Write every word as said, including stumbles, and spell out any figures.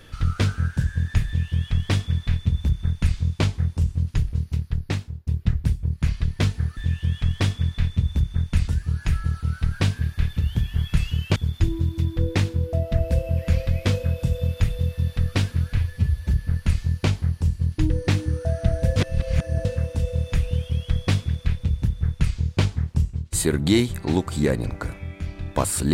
Сергей Лукьяненко. Последний